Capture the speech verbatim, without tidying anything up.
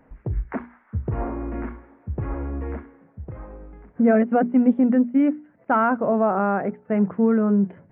Ja, es war ziemlich intensiv, zart, aber auch extrem cool und